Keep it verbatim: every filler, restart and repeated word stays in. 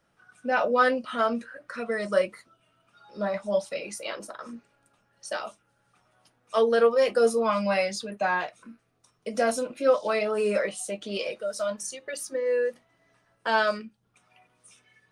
that one pump covered like my whole face and some. So a little bit goes a long ways with that. It doesn't feel oily or sticky. It goes on super smooth. Um,